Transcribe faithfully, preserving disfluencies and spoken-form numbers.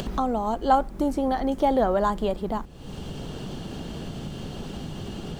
เอาเหรอแล้วจริงๆนะอันนี้แกเหลือเวลากี่อาทิตย์อะ